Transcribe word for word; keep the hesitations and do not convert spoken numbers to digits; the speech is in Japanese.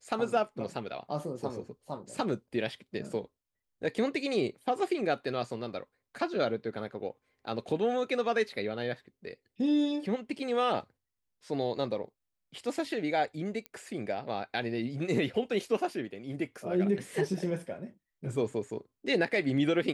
サムズアップのサムだわ。あ、そうそうそうそう。サム、サムっていうらしくて、うん、そう。だから基本的に、ファザーフィンガーっていうのは、そのなんだろう、カジュアルというかなんかこう、あの、子供向けの場でしか言わないらしくて、基本的には、その、なんだろう、人差し指がインデックスフィンガー、まあ、あれね、ね本当に人差し指みたいにインデックスだから。インデックス差し示すからね。そうそうそう。で、中指ミドルフィ